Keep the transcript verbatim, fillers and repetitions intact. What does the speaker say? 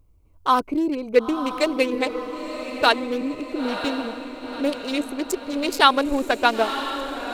ਆਖਰੀ ਰੇਲਗੱਡੀ ਨਿਕਲ ਗਈ ਹੈ। ਕੱਲ੍ਹ ਮੇਰੀ ਇੱਕ ਮੀਟਿੰਗ ਹੈ, ਮੈਂ ਇਸ ਵਿੱਚ ਕਿਵੇਂ ਸ਼ਾਮਲ ਹੋ ਸਕਾਂਗਾ?